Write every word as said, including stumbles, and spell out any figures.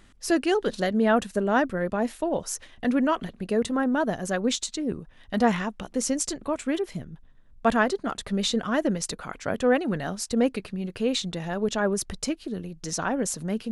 Sir Gilbert led me out of the library by force, and would not let me go to my mother as I wished to do, and I have but this instant got rid of him. But I did not commission either Mister Cartwright or anyone else to make a communication to her which I was particularly desirous of making